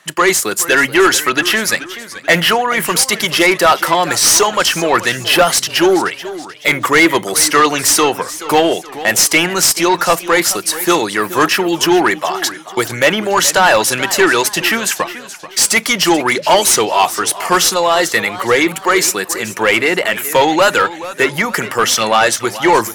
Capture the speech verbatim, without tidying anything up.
Bracelets that are yours for the choosing. And jewelry from Sticky J dot com is so much more than just jewelry. Engravable sterling silver, gold, and stainless steel cuff bracelets fill your virtual jewelry box with many more styles and materials to choose from. Sticky Jewelry also offers personalized and engraved bracelets in braided and faux leather that you can personalize with your